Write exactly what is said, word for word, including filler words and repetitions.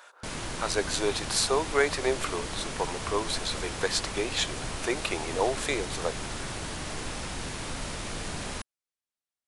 has exerted so great an influence upon the process of investigation and thinking in all fields of